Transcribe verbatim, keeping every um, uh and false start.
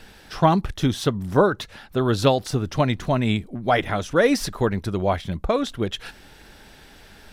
Trump to subvert the results of the twenty twenty White House race, according to the Washington Post, which